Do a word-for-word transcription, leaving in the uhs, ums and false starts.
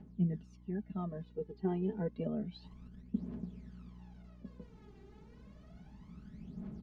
in obscure commerce with Italian art dealers.